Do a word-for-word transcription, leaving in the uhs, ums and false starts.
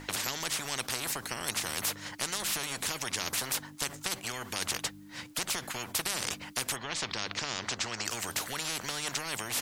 how much you want to pay for car insurance, and they'll show you coverage options that fit your budget. Get your quote today at Progressive dot com to join the over twenty-eight million drivers